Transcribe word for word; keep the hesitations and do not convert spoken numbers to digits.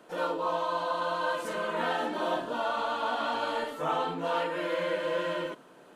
The water and the light from thy river.